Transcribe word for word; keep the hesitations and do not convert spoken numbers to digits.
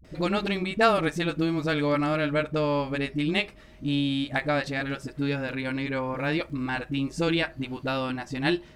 Con otro invitado, recién lo tuvimos al gobernador Alberto Bretilnec y acaba de llegar a los estudios de Río Negro Radio Martín Soria, diputado nacional.